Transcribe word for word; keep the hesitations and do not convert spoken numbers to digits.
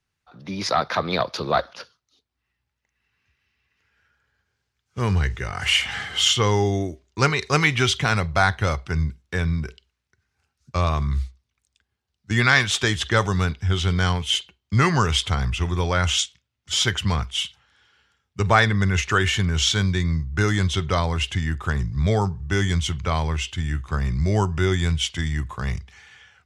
these are coming out to light. Oh my gosh. So let me let me just kind of back up and and um, the United States government has announced numerous times over the last six months the Biden administration is sending billions of dollars to Ukraine, more billions of dollars to Ukraine, more billions to Ukraine.